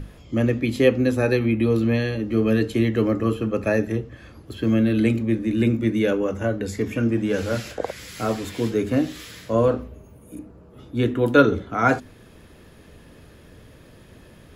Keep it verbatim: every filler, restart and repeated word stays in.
मैंने पीछे अपने सारे वीडियोस में जो मैंने चेरी टोमेटोज़ पे बताए थे उस पर मैंने लिंक भी लिंक भी दिया हुआ था, डिस्क्रिप्शन भी दिया था, आप उसको देखें। और ये टोटल आज